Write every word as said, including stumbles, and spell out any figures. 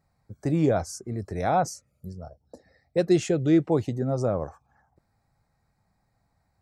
Триас или Триас, не знаю. Это еще до эпохи динозавров.